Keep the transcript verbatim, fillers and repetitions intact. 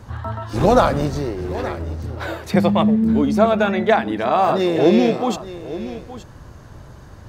이건 아니지. 이건 아니지. 죄송합니다. 뭐 이상하다는 게 아니라 아니, 너무 꼬시.